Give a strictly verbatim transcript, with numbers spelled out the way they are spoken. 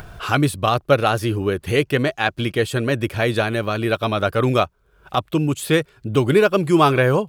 ہم اس بات پر راضی ہوئے تھے کہ میں ایپلیکیشن میں دکھائی جانے والی رقم ادا کروں گا۔ اب تم مجھ سے دوگنی رقم کیوں مانگ رہے ہو؟